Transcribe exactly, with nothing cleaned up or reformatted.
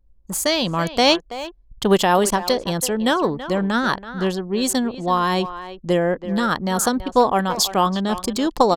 the same, aren't they? To which I always have to answer, no, they're not. There's a reason why they're not. Now, some people are not strong enough to do pull-ups.